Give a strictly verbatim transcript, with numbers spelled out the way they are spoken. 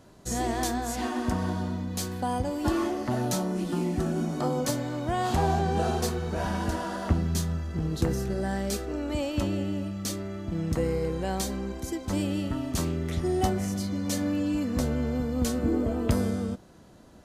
Follow you, follow you all around, all around. Just like me, they long to be close to you.